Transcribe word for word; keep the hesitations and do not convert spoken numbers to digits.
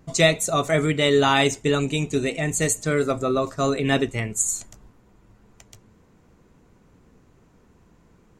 Objects of everyday life belonging to the ancestors of the local inhabitants.